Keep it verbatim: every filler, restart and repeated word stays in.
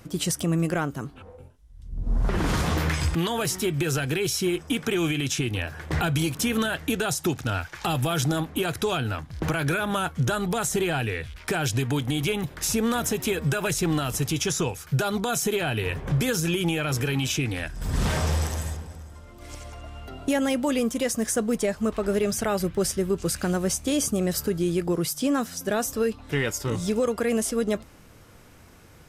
политическим иммигрантам. Новости без агрессии и преувеличения. Объективно и доступно. О важном и актуальном. Программа «Донбасс Реалии». Каждый будний день с семнадцати до восемнадцати часов. «Донбасс Реалии». Без линии разграничения. И о наиболее интересных событиях мы поговорим сразу после выпуска новостей. С ними в студии Егор Устинов. Здравствуй. Приветствую. Егор, Украина сегодня